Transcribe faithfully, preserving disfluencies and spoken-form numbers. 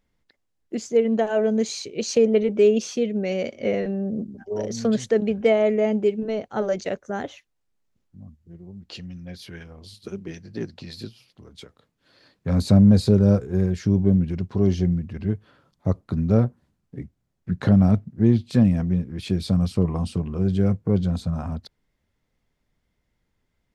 Üstlerin davranış şeyleri değişir mi? Em, Belli olmayacak Sonuçta bir ki. değerlendirme alacaklar. Ama böyle oğlum, kimin ne söyle yazdığı belli değil. Gizli tutulacak. Yani sen mesela e, şube müdürü, proje müdürü hakkında e, bir kanaat vereceksin, yani bir, bir şey sana sorulan sorulara cevap vereceksin sana artık.